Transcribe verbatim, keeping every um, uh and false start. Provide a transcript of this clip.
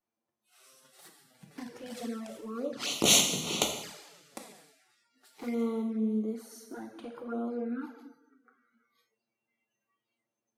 Okay, then I won't. And this might take a while enough.